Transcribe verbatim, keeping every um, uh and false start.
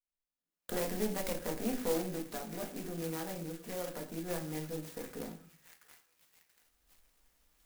L'èxit d'aquest patí fou indubtable i dominà la indústria del patí durant més d'un segle.